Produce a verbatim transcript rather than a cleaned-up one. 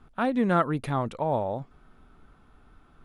I do not recount all.